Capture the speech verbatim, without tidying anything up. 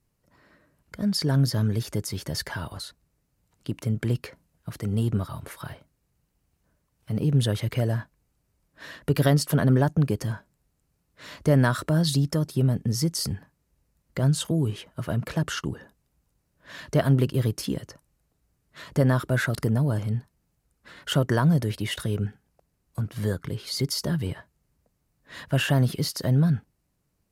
Ganz langsam lichtet sich das Chaos, gibt den Blick auf den Nebenraum frei. Ein ebensolcher Keller, begrenzt von einem Lattengitter. Der Nachbar sieht dort jemanden sitzen, ganz ruhig auf einem Klappstuhl. Der Anblick irritiert. Der Nachbar schaut genauer hin, schaut lange durch die Streben. Und wirklich sitzt da wer. Wahrscheinlich ist's ein Mann.